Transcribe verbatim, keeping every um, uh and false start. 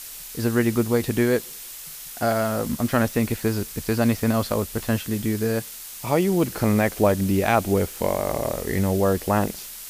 is a really good way to do it. Um, I'm trying to think if there's if there's anything else I would potentially do there. How you would connect like the ad with, uh, you know, where it lands?